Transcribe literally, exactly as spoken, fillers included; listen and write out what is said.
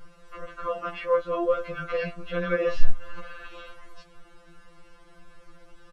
Cool, I'm sure it's all working okay, whichever it is.